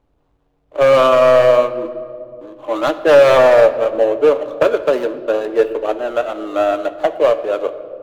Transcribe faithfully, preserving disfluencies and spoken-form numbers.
آه هناك مواضيع مختلفة يجب علينا أن نبحثها في هذا